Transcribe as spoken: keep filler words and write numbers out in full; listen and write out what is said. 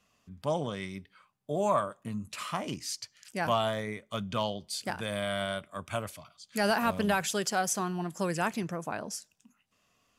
bullied or enticed yeah. by adults yeah. that are pedophiles. Yeah, that happened um, actually to us on one of Chloe's acting profiles.